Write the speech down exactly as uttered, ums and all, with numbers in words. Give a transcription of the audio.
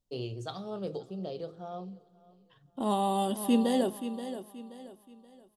Kể rõ hơn về bộ phim đấy được không? Ờ, phim đấy là